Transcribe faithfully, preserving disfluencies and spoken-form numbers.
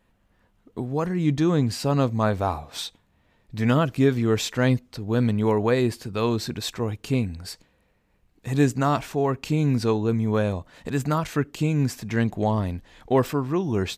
"What are you doing, son of my vows? Do not give your strength to women, your ways to those who destroy kings. It is not for kings, O Lemuel, it is not for kings to drink wine, or for rulers